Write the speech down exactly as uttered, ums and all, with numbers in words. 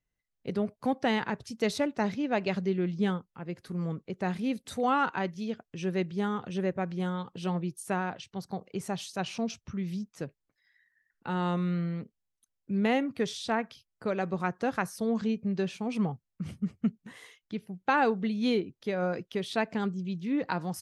Et donc, quand à petite échelle, tu arrives à garder le lien avec tout le monde et tu arrives, toi, à dire « je vais bien, je vais pas bien, j'ai envie de ça », je pense qu'on... et ça, ça change plus vite. Euh, même que chaque collaborateur a son rythme de changement. Qu'il ne faut pas oublier que, que chaque individu avance